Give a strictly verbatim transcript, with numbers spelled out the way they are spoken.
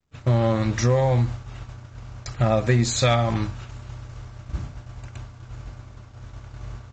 uh, draw uh, this um,